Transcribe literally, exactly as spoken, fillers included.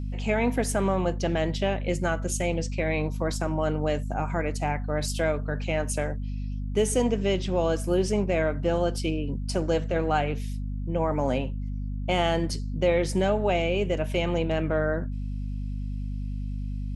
Caring for someone with dementia is not the same as caring for someone with a heart attack or a stroke or cancer. This individual is losing their ability to live their life normally. And there's no way that a family member